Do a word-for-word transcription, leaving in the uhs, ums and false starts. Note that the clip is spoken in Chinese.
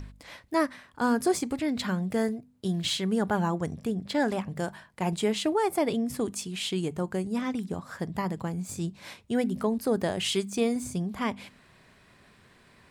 那呃，作息不正常跟饮食没有办法稳定，这两个感觉是外在的因素，其实也都跟压力有很大的关系。因为你工作的时间形态